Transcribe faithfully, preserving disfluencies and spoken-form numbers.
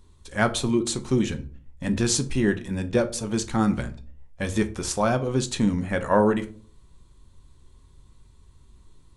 to absolute seclusion and disappeared in the depths of his convent, as if the slab of his tomb had already